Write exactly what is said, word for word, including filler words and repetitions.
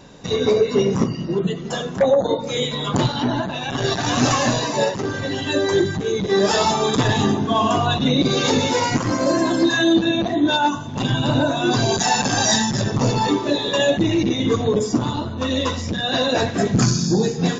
الذي يصعد ساكن